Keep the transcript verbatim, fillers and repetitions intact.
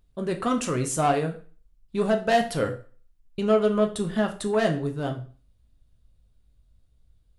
On the contrary, sire, you had better, in order not to have to end with them.